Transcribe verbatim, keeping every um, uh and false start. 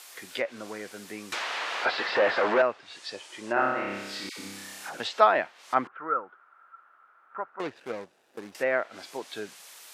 could get in the way of them being a success, a relative success between Nancy and Mestalla. I'm thrilled, properly thrilled that he's there, and I spoke to